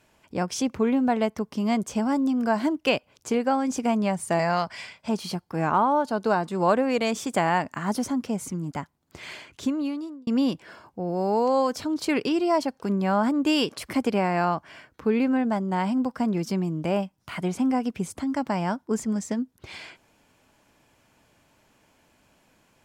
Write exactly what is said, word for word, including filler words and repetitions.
역시 볼륨 발레 토킹은 재환님과 함께 즐거운 시간이었어요. 해주셨고요. 어, 저도 아주 월요일의 시작 아주 상쾌했습니다. 김윤희 님이 오 청취율 일 위 하셨군요. 한디 축하드려요. 볼륨을 만나 행복한 요즘인데 다들 생각이 비슷한가 봐요. 웃음 웃음.